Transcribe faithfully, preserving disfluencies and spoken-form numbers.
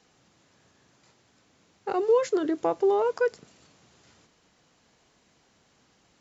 а можно ли поплакать